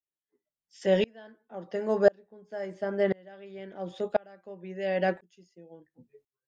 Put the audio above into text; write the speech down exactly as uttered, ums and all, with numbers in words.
Segidan, aurtengo berrikuntza izan den eragileen auzokarako bidea erakutsi zigun.